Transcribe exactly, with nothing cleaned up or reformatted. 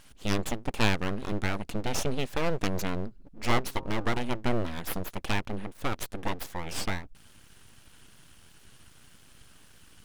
He entered the cavern, and by the condition he found things in, judged that nobody had been there since the captain had fetched the goods for his ship.